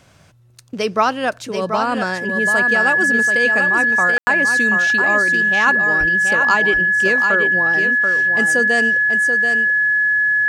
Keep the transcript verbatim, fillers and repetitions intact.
They brought it up to Obama, up to and he's Obama, like, yeah, that was a mistake like, yeah, on my part. I assumed she already assumed had she already one, had so one, I didn't, so give, I her didn't give her one. And so then, and so then,